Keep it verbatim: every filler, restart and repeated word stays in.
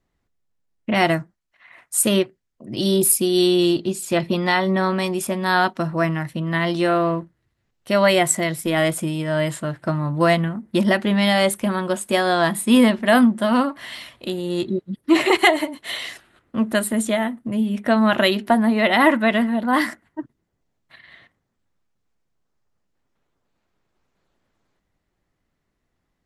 Claro. Sí, y si, y si al final no me dice nada, pues bueno, al final yo, ¿qué voy a hacer si ha decidido eso? Es como, bueno, y es la primera vez que me han gosteado así de pronto, y, y- entonces ya, y es como reír para no llorar, pero es verdad.